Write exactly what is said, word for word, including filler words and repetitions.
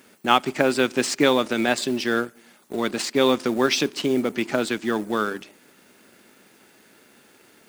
not because of the skill of the messenger or the skill of the worship team, but because of your word.